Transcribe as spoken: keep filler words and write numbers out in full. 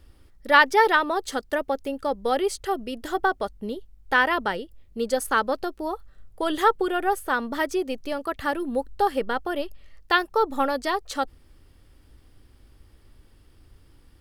ରାଜାରାମ ଛତ୍ରପତିଙ୍କ ବରିଷ୍ଠ ବିଧବା ପତ୍ନୀ ତାରାବାଈ ନିଜ ସାବତ ପୁଅ କୋଲ୍ହାପୁରର ସାମ୍ଭାଜୀ ଦ୍ୱିତୀୟଙ୍କ ଠାରୁ ମୁକ୍ତ ହେବା ପରେ ତାଙ୍କ ଭଣଜା ଛ